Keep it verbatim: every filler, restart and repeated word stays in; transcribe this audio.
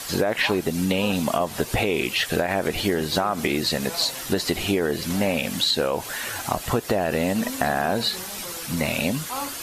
This is actually the name of the page, because I have it here as zombies and it's listed here as name. So I'll put that in as name.